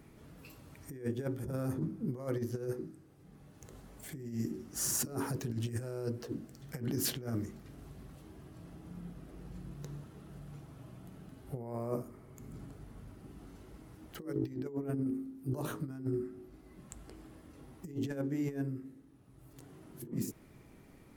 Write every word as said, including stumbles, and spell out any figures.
هي جبهة بارزة في ساحة الجهاد الإسلامي، وتؤدي دورا ضخما إيجابيا في